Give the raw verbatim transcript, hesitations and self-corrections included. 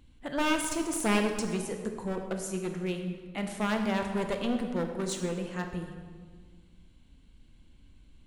At last he decided to visit the court of Sigurd Ring and find out whether Ingeborg was really happy.